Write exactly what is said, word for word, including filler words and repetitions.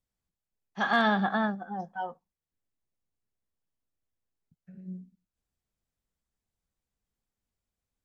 Ha-ah, ha-ah, ha-ah, tahu. Hmm.